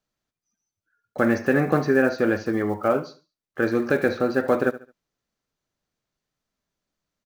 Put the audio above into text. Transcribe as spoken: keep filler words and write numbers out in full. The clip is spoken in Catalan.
Quan es tenen en consideració les semivocals, resulta que sols hi ha quatre